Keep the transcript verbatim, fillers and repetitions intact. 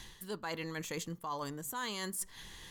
the Biden administration following the science